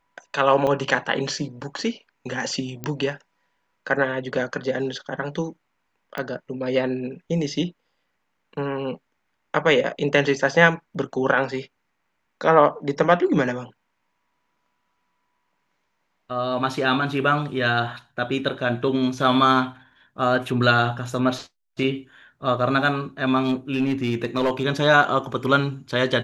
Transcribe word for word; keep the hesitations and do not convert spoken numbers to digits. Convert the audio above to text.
Kalau mau dikatain sibuk sih, nggak sibuk ya. Karena juga kerjaan sekarang tuh agak lumayan ini sih, mmm, apa ya, intensitasnya berkurang sih. Kalau di tempat lu gimana, Bang? Eh, masih aman sih Bang, ya tapi tergantung sama eh, jumlah customer sih. Eh, karena kan emang lini di teknologi kan saya eh, kebetulan saya jadi